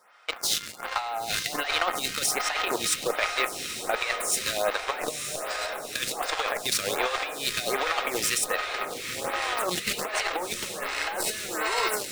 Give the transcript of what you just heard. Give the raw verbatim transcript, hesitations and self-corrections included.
Uh, and like you know, because his psychic will be super effective against uh, the fly god. Uh, it's not super effective. Sorry, it will be. Uh, it will not be resisted. So then, going for another route.